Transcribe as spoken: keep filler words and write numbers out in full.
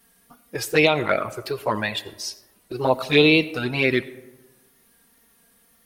is the younger of the two formations, with more clearly delineated